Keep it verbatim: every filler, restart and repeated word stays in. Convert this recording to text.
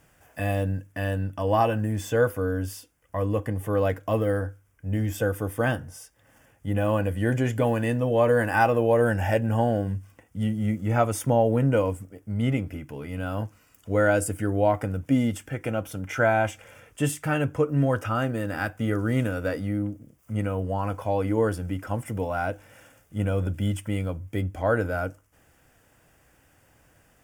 And and a lot of new surfers are looking for like other new surfer friends, you know, and if you're just going in the water and out of the water and heading home, you, you, you have a small window of meeting people, you know, whereas if you're walking the beach, picking up some trash, just kind of putting more time in at the arena that you, you know, want to call yours and be comfortable at, you know, the beach being a big part of that.